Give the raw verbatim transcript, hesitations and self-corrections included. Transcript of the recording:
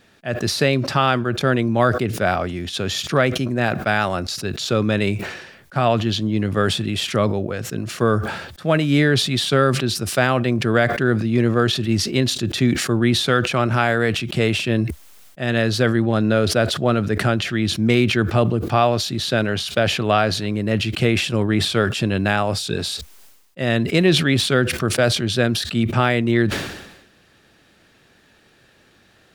at the same time returning market value. So striking that balance that so many colleges and universities struggle with. And for twenty years, he served as the founding director of the university's Institute for Research on Higher Education. And as everyone knows, that's one of the country's major public policy centers specializing in educational research and analysis. And in his research, Professor Zemsky pioneered